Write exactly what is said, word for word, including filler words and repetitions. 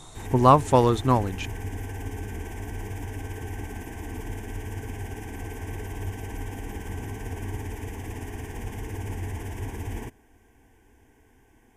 For love follows knowledge.